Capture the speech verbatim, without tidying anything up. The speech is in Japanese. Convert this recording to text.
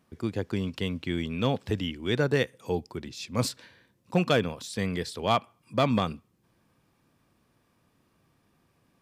客員研究員のテリー上田でお送りします。今回の出演ゲストはバンバン